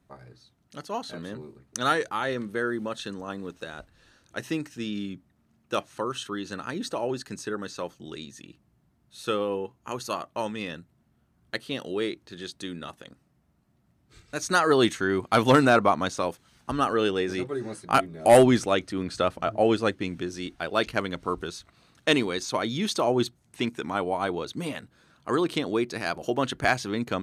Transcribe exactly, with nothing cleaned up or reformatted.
wise. That's awesome, Absolutely. man. And I, I am very much in line with that. I think the the first reason, I used to always consider myself lazy. So I always thought, oh, man, I can't wait to just do nothing. That's not really true. I've learned that about myself. I'm not really lazy. Nobody wants to do I nothing. always like doing stuff. I always like being busy. I like having a purpose. Anyways, so I used to always think that my why was, man, I really can't wait to have a whole bunch of passive income